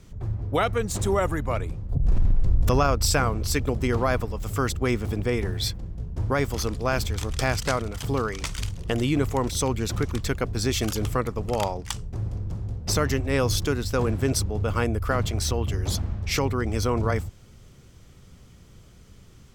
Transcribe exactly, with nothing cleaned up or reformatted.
Weapons to everybody. The loud sound signaled the arrival of the first wave of invaders. Rifles and blasters were passed out in a flurry, and the uniformed soldiers quickly took up positions in front of the wall. Sergeant Nails stood as though invincible behind the crouching soldiers, shouldering his own rifle.